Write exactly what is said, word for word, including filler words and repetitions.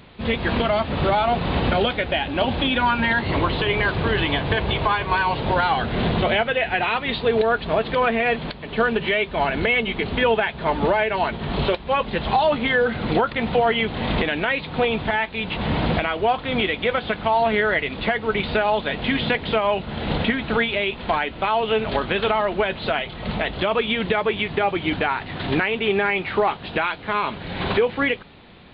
Take your foot off the throttle. Now look at that. No feet on there, and we're sitting there cruising at fifty-five miles per hour. So evident, it obviously works. Now let's go ahead and turn the Jake on. And man, you can feel that come right on. So folks, it's all here working for you in a nice clean package. And I welcome you to give us a call here at Integrity Cells at two six zero, two three eight, five thousand or visit our website at w w w dot ninety nine trucks dot com. Feel free to